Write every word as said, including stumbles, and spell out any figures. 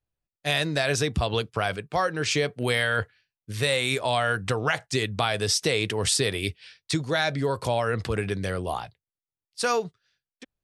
And that is a public-private partnership where they are directed by the state or city to grab your car and put it in their lot. So